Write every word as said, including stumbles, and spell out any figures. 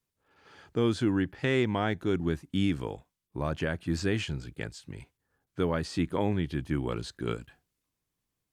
Those who repay my good with evil lodge accusations against me, though I seek only to do what is good.